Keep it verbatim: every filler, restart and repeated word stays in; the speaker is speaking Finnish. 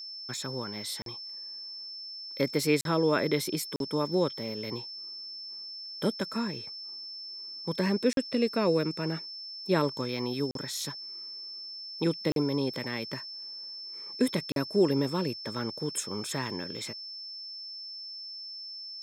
huoneessani. Ette siis halua edes istuutua vuoteelleni. Totta kai. Mutta hän pysytteli kauempana, jalkojeni juuressa. Juttelimme niitä näitä. Yhtäkkiä kuulimme valittavan kutsun säännöllisesti.